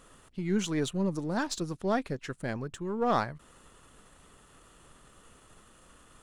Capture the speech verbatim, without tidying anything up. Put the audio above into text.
He usually is one of the last of the flycatcher family to arrive.